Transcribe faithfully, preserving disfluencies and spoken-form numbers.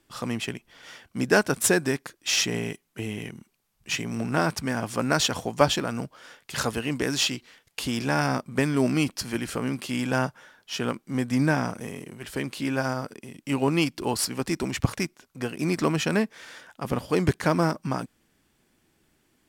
חכמים שלי. מידת הצדק ש... שהיא מונעת מההבנה שהחובה שלנו כחברים באיזושהי קהילה בינלאומית, ולפעמים קהילה של המדינה, ולפעמים קהילה עירונית או סביבתית או משפחתית, גרעינית, לא משנה, אבל אנחנו רואים בכמה מעגלים.